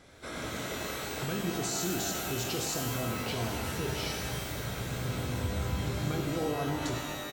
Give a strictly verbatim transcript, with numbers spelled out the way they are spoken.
Maybe the cyst is just some kind of giant fish. Maybe all I need to